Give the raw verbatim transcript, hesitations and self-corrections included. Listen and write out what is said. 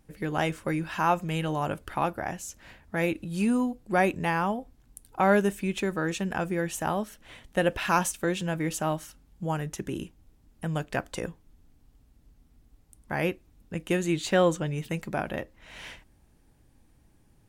of your life where you have made a lot of progress, right? You right now are the future version of yourself that a past version of yourself wanted to be and looked up to, right? It gives you chills when you think about it.